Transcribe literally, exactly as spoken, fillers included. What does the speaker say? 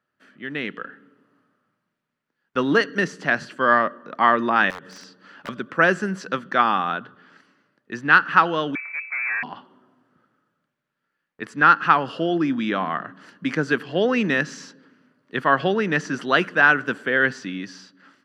your neighbor. The litmus test for our, our lives of the presence of God is not how well we are. It's not how holy we are. Because if holiness, if our holiness is like that of the Pharisees,